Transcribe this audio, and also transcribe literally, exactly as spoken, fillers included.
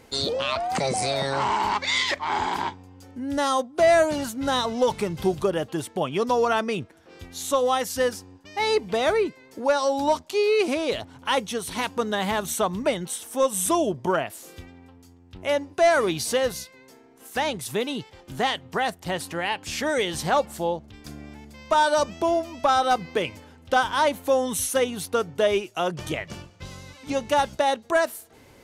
at Kazoo. Now, Barry's not looking too good at this point, you know what I mean? So I says, hey, Barry, well, looky here. I just happen to have some mints for zoo breath. And Barry says, thanks, Vinny. That breath tester app sure is helpful. Bada boom, bada bing. The iPhone saves the day again. You got bad breath?